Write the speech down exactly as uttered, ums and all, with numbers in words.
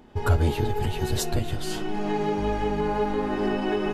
cabello de brillos destellos.